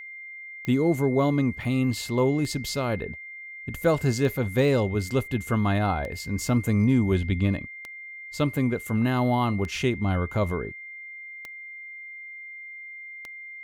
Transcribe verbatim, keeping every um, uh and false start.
The overwhelming pain slowly subsided. It felt as if a veil was lifted from my eyes and something new was beginning. Something that from now on would shape my recovery.